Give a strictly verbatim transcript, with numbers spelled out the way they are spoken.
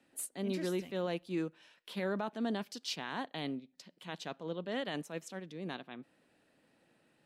and you really feel like you care about them enough to chat and t- catch up a little bit. And so I've started doing that if I'm